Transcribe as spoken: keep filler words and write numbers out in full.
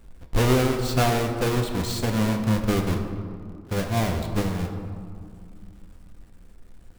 All outside doors were suddenly open, her eyes burning.